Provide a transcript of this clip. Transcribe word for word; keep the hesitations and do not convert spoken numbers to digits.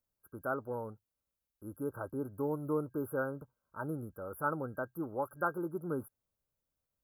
Hospital पळोवन एके खाटीर दोन दोन पेशंट आनी नितळसाण म्हणटात ती वखदाक लेगीत मेळची.